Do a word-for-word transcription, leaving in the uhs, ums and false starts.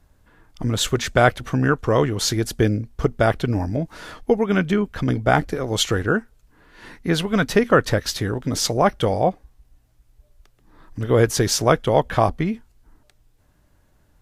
I'm going to switch back to Premiere Pro. You'll see it's been put back to normal. What we're going to do, coming back to Illustrator, is we're going to take our text here. We're going to select all. I'm going to go ahead and say select all, copy.